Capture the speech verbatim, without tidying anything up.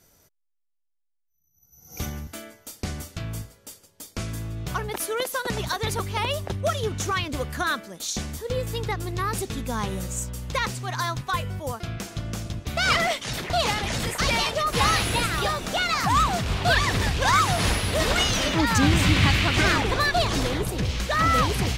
Are Mitsuru-san and the others okay? What are you trying to accomplish? Who do you think that Minazuki guy is? That's what I'll fight for! There! Here! I can't go down now! You'll get him! Oh dear, you have come out! Come on, amazing! Amazing!